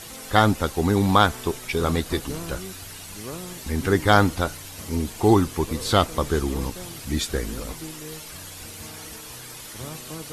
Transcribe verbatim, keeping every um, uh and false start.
canta come un matto, ce la mette tutta. Mentre canta, un colpo di zappa per uno li stendono.